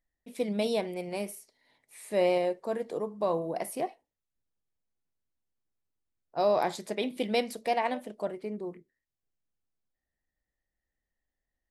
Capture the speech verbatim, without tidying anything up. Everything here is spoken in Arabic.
في المية من الناس في قارة أوروبا وآسيا. اه، عشان سبعين في المية من سكان العالم في القارتين دول.